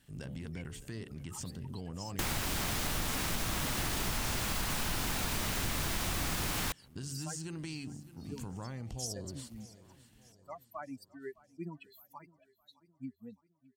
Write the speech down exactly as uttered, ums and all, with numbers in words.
that'd be a better fit and get something going on here. This is this is going to be for Ryan Poles. Our fighting spirit, we don't just fight, we win.